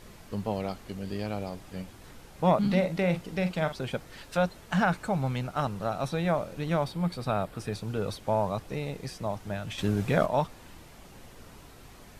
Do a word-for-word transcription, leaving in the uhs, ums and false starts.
de bara ackumulerar allting. Bra, mm. det, det, det kan jag absolut köpa. För att här kommer min andra, alltså jag, jag som också så här, precis som du har sparat i, i snart mer än tjugo år.